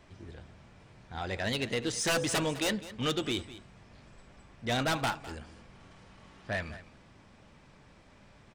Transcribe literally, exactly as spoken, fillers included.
gitu. Nah, oleh karenanya kita itu sebisa mungkin menutupi, jangan tampak gitu. Faham?